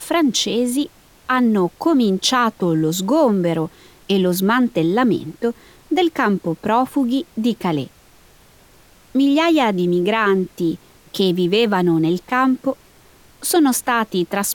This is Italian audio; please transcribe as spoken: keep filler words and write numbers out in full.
francesi hanno cominciato lo sgombero e lo smantellamento del campo profughi di Calais. Migliaia di migranti che vivevano nel campo sono stati trasportati